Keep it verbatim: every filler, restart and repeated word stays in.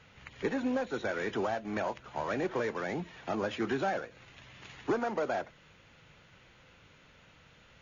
It isn't necessary to add milk or any flavoring unless you desire it. Remember that